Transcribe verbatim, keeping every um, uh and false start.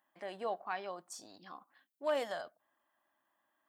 的又快又急哈，为了